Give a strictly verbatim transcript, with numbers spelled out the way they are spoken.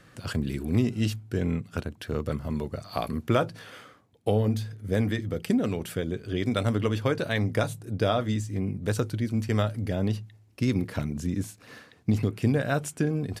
Achim Leoni, ich bin Redakteur beim Hamburger Abendblatt. Und wenn wir über Kindernotfälle reden, dann haben wir, glaube ich, heute einen Gast da, wie es ihn besser zu diesem Thema gar nicht geben kann. Sie ist nicht nur Kinderärztin,